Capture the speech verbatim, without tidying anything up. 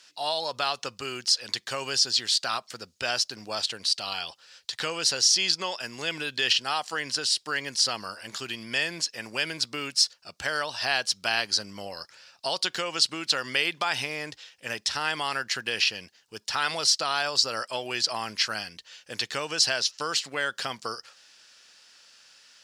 all about the boots, and Tecovas is your stop for the best in Western style. Tecovas has seasonal and limited edition offerings this spring and summer, including men's and women's boots, apparel, hats, bags, and more. All Tecovas boots are made by hand in a time-honored tradition with timeless styles that are always on trend. And Tecovas has first wear comfort